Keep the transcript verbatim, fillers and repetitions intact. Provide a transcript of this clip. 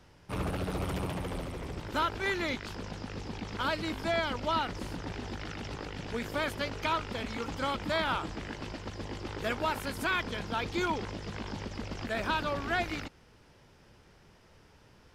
That village! I lived there once. We first encountered your truck there. There was a sergeant like you. They had already...